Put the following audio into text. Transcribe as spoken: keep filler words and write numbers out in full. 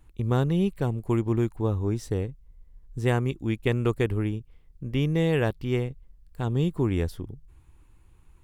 ইমানেই কাম কৰিবলৈ কোৱা হৈছে যে আমি উইকেণ্ডকে ধৰি দিনে-ৰাতিয়ে কামেই কৰি আছোঁ।